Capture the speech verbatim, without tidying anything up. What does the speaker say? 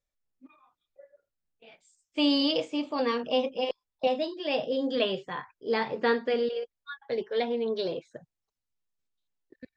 Sí, sí, fue una, es, es- es de ingle- inglesa, la, tanto el libro como la película es en inglés.